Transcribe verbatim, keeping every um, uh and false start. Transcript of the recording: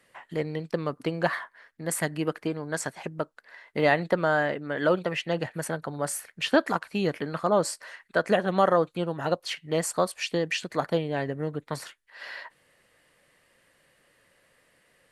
لان انت لما بتنجح الناس هتجيبك تاني والناس هتحبك. يعني انت ما ما- لو انت مش ناجح مثلا كممثل مش هتطلع كتير، لان خلاص انت طلعت مره واتنين وما عجبتش الناس، خلاص مش ت- مش هتطلع تاني. يعني ده من وجهة نظري.